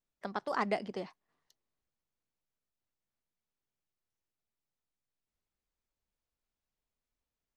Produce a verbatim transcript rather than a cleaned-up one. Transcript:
tempat tuh ada gitu ya?